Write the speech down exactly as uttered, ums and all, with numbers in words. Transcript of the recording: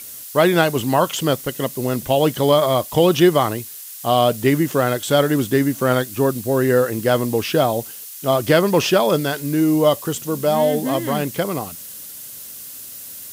Friday night was Mark Smith picking up the win. Paulie uh, Colagiovanni, uh, Davey Franek. Saturday was Davey Franek, Jordan Poirier, and Gavin Bochelle. Uh, Gavin Bochelle in that new uh, Christopher Bell, mm-hmm. uh, Brian Kemenon.